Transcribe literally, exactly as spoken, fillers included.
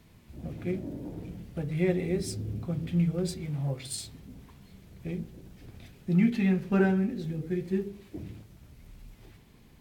Okay, but here is continuous in horse. Okay, the nutrient foramen is located